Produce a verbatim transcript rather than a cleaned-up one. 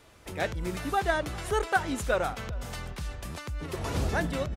tingkat imuniti badan, sertai sekarang. Untuk maklumat lanjut,